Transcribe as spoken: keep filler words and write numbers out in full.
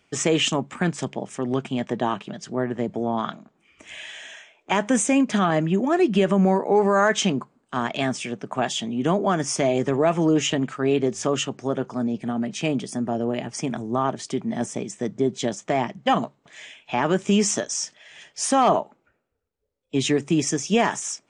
organizational principle for looking at the documents. Where do they belong? At the same time, you want to give a more overarching uh, answer to the question. You don't want to say the revolution created social, political, and economic changes. And by the way, I've seen a lot of student essays that did just that. Don't. Have a thesis. So, is your thesis yes?